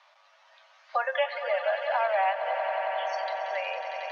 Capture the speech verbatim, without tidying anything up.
Photography levels are rapid, easy to play,